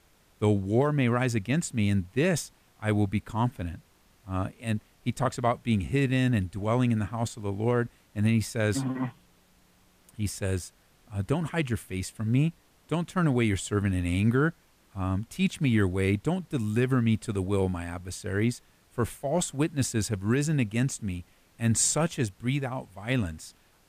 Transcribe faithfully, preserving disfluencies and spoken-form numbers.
Though war may rise against me, in this I will be confident. Uh, and he talks about being hidden and dwelling in the house of the Lord. And then he says, mm-hmm. he says, uh, don't hide your face from me. Don't turn away your servant in anger. Um, teach me your way. Don't deliver me to the will of my adversaries. For false witnesses have risen against me, and such as breathe out violence.